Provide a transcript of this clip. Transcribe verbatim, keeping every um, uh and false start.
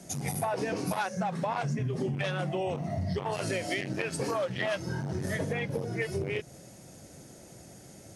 e fazendo parte da base do governador João Azevedo, desse projeto que tem contribuído